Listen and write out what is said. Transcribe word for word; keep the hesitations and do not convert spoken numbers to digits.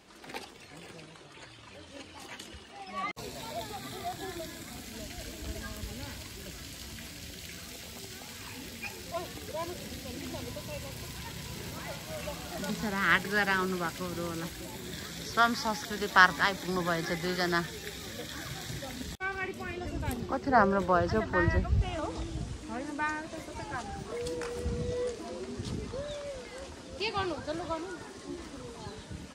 बिचरा हाट गएर आउनु भएकोहरू होला। श्रम संस्कृति पार्क आइपुग्नु भएछ दुईजना। कति राम्रो भएछ फुल चाहिँ। के गर्नुहुन्छ लु गर्नु।